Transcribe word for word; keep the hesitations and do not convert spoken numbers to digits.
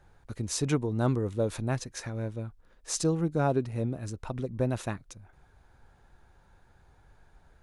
A considerable number of low fanatics, however, still regarded him as a public benefactor.